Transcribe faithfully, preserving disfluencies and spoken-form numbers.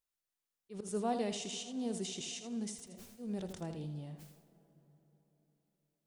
и вызывали ощущение защищенности и умиротворения.